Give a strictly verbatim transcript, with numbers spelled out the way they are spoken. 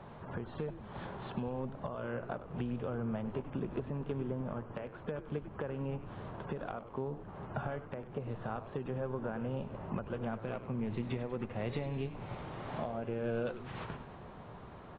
फिर से स्मूथ और अपबीट और रोमांटिक किस्म के मिलेंगे। और टैग्स पे आप क्लिक करेंगे तो फिर आपको हर टैग के हिसाब से जो है वो गाने, मतलब यहाँ पर आपको म्यूज़िक जो है वो दिखाए जाएंगे। और